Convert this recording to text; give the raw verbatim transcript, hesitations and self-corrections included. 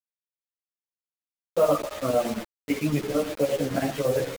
So, um, taking the first question, thanks for it.